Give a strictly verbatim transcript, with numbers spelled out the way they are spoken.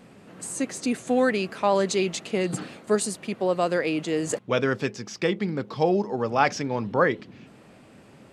sixty forty college-age kids versus people of other ages. Whether if it's escaping the cold or relaxing on break,